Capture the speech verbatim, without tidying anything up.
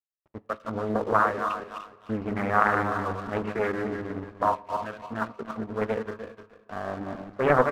someone look like using A I, you know, make sure you stop everything else that comes with it. Um, but yeah,